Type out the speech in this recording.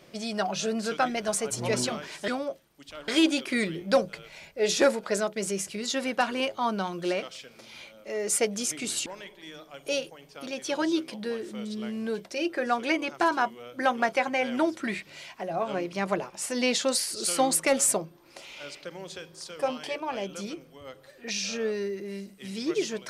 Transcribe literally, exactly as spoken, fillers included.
Je dis non, je ne veux pas me mettre dans cette situation ridicule. Donc, je vous présente mes excuses. Je vais parler en anglais. Euh, cette discussion. Et il est ironique de noter que l'anglais n'est pas ma langue maternelle non plus. Alors, eh bien voilà, les choses sont ce qu'elles sont. Comme Clément l'a dit, je vis, je